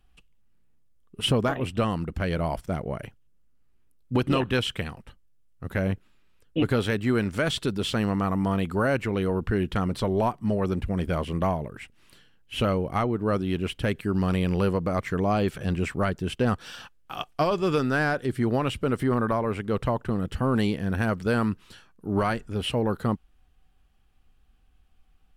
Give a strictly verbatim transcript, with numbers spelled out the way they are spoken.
So that right. was dumb to pay it off that way with no yeah. discount, okay? Yeah. Because had you invested the same amount of money gradually over a period of time, it's a lot more than twenty thousand dollars. So I would rather you just take your money and live about your life and just write this down. Uh, other than that, if you want to spend a few hundred dollars and go talk to an attorney and have them write the solar company